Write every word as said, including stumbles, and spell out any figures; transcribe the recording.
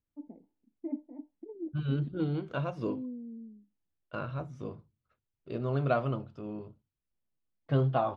Ok. Uhum, arrasou. Hum, Arrasou. Eu não lembrava, não, que tu cantava.